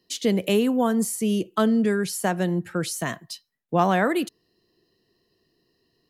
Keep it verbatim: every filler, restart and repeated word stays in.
an A one C under seven percent. Well, I already